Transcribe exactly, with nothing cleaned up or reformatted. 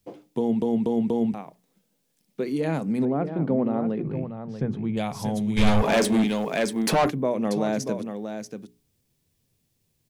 boom, boom, boom, boom, pow. But yeah, I mean, a lot's yeah, been going on lately going on since we got since home. We got, you know, as we you know, as we talked about in our last episode. In our last episode.